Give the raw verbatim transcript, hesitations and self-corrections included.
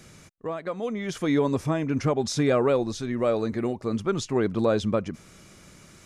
Right, got more news for you on the famed and troubled C R L, the City Rail link in Auckland. There's been a story of delays in budget.